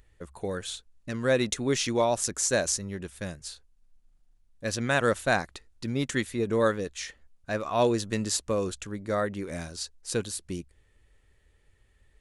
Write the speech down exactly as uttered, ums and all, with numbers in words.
of course, am ready to wish you all success in your defense. As a matter of fact, Dmitri Fyodorovich, I have always been disposed to regard you as, so to speak,